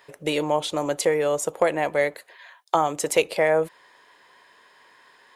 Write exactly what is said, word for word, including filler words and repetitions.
the emotional material support network um, to take care of.